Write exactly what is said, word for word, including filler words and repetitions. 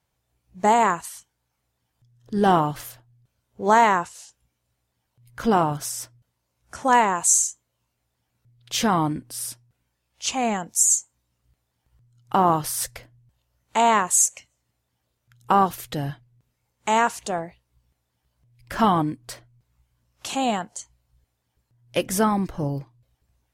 bath, laugh, laugh, class, class, chance, chance, ask, ask, after, after, can't, can't, example,